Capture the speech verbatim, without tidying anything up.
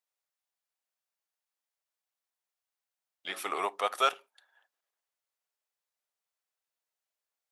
ليك في الاوروبا اكتر؟